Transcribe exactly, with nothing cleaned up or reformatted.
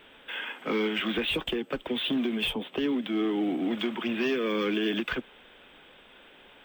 Euh, je vous assure qu'il n'y avait pas de consigne de méchanceté ou de, ou, ou de briser euh, les, les traits.